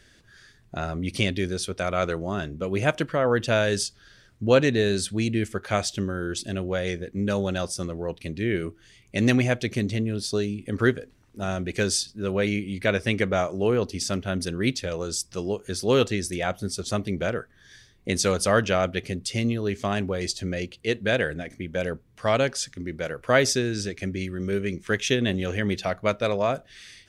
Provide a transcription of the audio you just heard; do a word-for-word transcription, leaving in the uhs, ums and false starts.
Um, you can't do this without either one, but we have to prioritize what it is we do for customers in a way that no one else in the world can do. And then we have to continuously improve it. Um, because the way you, you got to think about loyalty sometimes in retail is the is loyalty is the absence of something better. And so it's our job to continually find ways to make it better. And that can be better products. It can be better prices. It can be removing friction. And you'll hear me talk about that a lot.